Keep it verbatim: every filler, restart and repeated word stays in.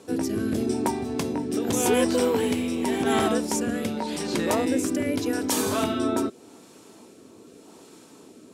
Time. I slip away and out of sight. On the stage, you're too